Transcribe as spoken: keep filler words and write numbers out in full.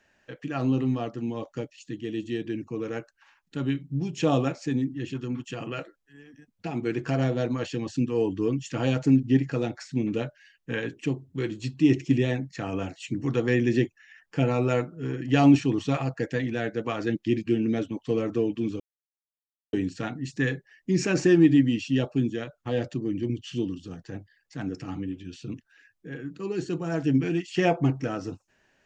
E, planlarım vardır muhakkak işte geleceğe dönük olarak. Tabii bu çağlar, senin yaşadığın bu çağlar e, tam böyle karar verme aşamasında olduğun, işte hayatın geri kalan kısmında e, çok böyle ciddi etkileyen çağlar. Çünkü burada verilecek kararlar e, yanlış olursa hakikaten ileride bazen geri dönülmez noktalarda olduğun zaman insan işte insan sevmediği bir işi yapınca hayatı boyunca mutsuz olur zaten. Sen de tahmin ediyorsun. E, Dolayısıyla Bahar'cığım böyle şey yapmak lazım.